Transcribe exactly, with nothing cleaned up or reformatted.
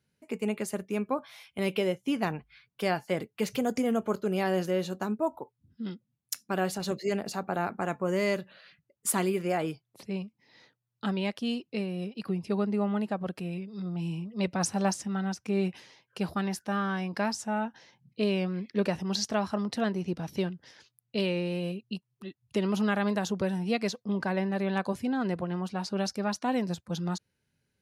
que tiene que ser tiempo en el que decidan qué hacer, que es que no tienen oportunidades de eso tampoco, mm. para esas opciones, o sea, para, para poder salir de ahí. Sí. A mí aquí, eh, y coincido contigo, Mónica, porque me, me pasa las semanas que, que Juan está en casa, eh, lo que hacemos es trabajar mucho la anticipación. Eh, y tenemos una herramienta súper sencilla que es un calendario en la cocina donde ponemos las horas que va a estar, entonces pues más